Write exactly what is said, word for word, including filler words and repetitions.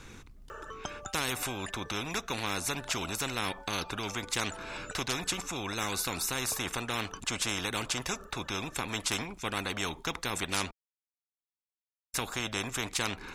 Tại phủ Thủ tướng nước Cộng hòa Dân chủ Nhân dân Lào ở thủ đô Viêng Chăn, Thủ tướng Chính phủ Lào Sỏm Say Sì Phan Đon chủ trì lễ đón chính thức Thủ tướng Phạm Minh Chính và đoàn đại biểu cấp cao Việt Nam. Sau khi đến Viêng Chăn,